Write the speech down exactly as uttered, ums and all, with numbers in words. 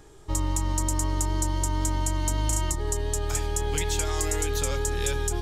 We can chill on the rooftop, yeah.